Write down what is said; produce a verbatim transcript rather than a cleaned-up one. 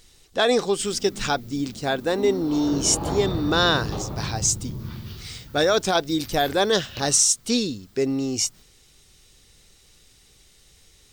در این خصوص که تبدیل کردن نیستی محض به هستی و یا تبدیل کردن هستی به نیست